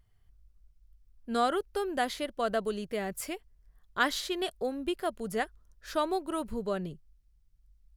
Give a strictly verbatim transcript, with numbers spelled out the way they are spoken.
নরোত্তম দাসের পদাবলিতে আছে, আশ্বিনে অম্বিকাপূজা সমগ্র ভুবনে